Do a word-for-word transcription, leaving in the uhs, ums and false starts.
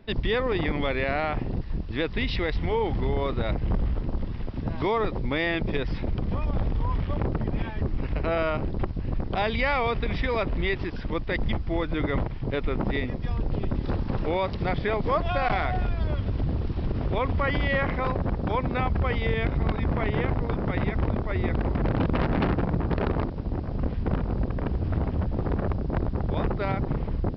первого января две тысячи восьмого года. Да. Город Мемфис. Да. Алья вот решил отметить вот таким подвигом этот день. Вот, нашел вот так. Он поехал, он нам поехал, и поехал, и поехал, и поехал. Вот так.